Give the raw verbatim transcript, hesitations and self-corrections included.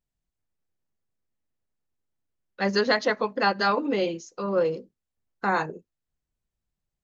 Mas eu já tinha comprado há um mês. Oi, fala.